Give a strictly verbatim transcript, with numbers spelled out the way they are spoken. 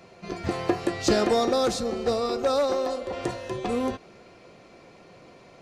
শ্যামল সুন্দর